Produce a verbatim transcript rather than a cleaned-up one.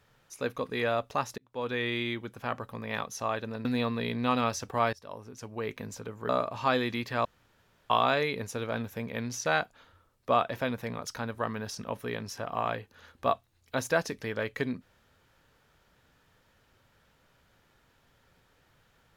So they've got the uh, plastic body with the fabric on the outside, and then on the Nana Surprise dolls, it's a wig instead of a uh, highly detailed eye instead of anything inset. But if anything, that's kind of reminiscent of the inset eye. But aesthetically, they couldn't